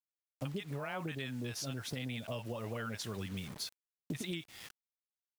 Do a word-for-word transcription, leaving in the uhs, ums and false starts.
I'm getting grounded in this understanding of what awareness really means. It's,